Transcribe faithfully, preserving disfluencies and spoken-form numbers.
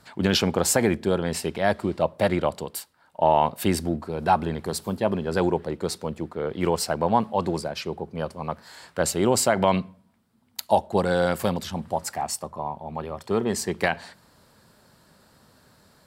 Ugyanis amikor a szegedi törvényszék elküldte a periratot a Facebook Dublini központjában, ugye az európai központjuk Írországban van, adózási okok miatt vannak persze Írországban, akkor folyamatosan packáztak a, a magyar törvényszékkel.